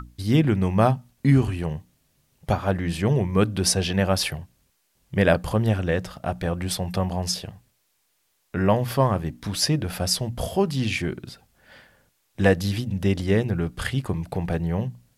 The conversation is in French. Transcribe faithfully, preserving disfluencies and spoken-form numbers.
Yé le nomma Hurion, par allusion au mode de sa génération. Mais la première lettre a perdu son timbre ancien. L'enfant avait poussé de façon prodigieuse. La divine délienne le prit comme compagnon